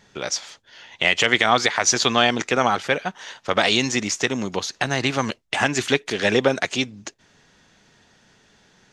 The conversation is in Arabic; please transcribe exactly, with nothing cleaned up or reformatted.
للاسف. يعني تشافي كان عاوز يحسسه ان هو يعمل كده مع الفرقه، فبقى ينزل يستلم ويبص. انا ليفا م- هانزي فليك غالبا اكيد